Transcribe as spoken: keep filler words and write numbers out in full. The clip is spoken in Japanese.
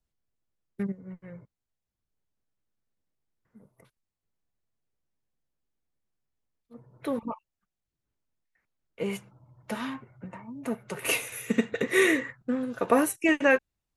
うんうんうん。あとは、え、だ、なんだったっけ？なんかバスケだ